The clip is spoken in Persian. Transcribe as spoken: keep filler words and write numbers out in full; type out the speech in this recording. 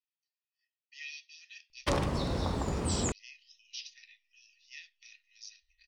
بیابان آبی موسیقی خشک‌ترین ناحیه بر روی زمین